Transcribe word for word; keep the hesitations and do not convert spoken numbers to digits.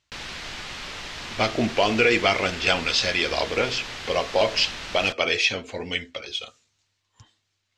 Va compondre i va arranjar una sèrie d'obres, però pocs van aparèixer en forma impresa.